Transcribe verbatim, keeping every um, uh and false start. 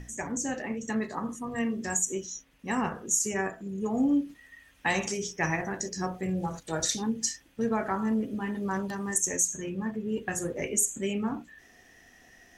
Das Ganze hat eigentlich damit angefangen, dass ich ja sehr jung eigentlich geheiratet habe, bin nach Deutschland rübergegangen mit meinem Mann damals. Der ist Bremer gewesen, also er ist Bremer.